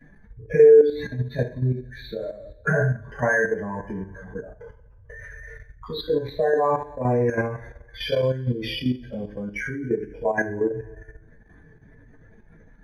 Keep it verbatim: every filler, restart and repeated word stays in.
tips and techniques uh, prior to all being covered up. Just going to start off by uh, showing a sheet of uh, treated plywood